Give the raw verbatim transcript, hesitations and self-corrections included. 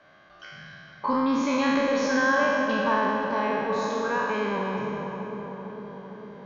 Con un insegnante personale impara ad imitare la postura e le movimenti.